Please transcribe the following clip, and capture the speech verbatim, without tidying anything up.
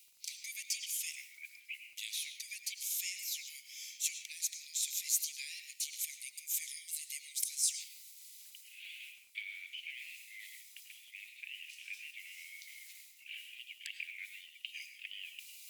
Que va-t-il faire? Bien sûr, que va-t-il faire sur, sur place pendant ce festival? Va-t-il faire des conférences, des démonstrations?